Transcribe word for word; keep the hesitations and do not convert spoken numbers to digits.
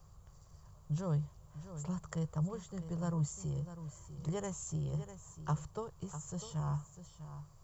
джой сладкое таможня в белоруссии для россии авто из сша